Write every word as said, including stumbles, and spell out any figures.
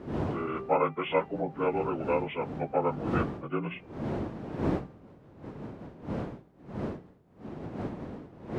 eh, para empezar como empleado regular, o sea, no pagan muy bien, ¿me entiendes?